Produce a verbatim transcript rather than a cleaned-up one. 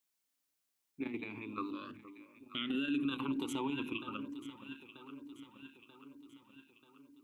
لا إله إلا الله. معنى ذلك نحن تساوينا في الغنم.